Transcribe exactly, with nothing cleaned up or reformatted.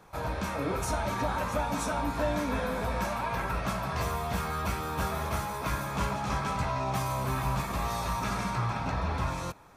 Looks like I found something new.